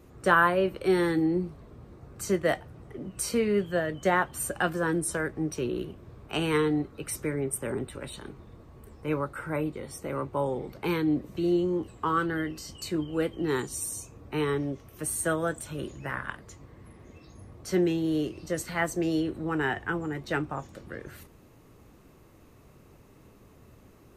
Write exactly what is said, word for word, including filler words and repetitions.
dive in to the, to the depths of uncertainty and experience their intuition. They were courageous, they were bold, and being honored to witness and facilitate that, to me, just has me wanna, I wanna jump off the roof.